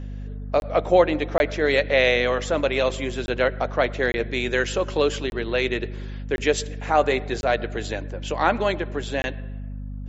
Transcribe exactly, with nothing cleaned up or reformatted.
according to criteria A, or somebody else uses a, a criteria B. They're so closely related, they're just how they decide to present them. So I'm going to present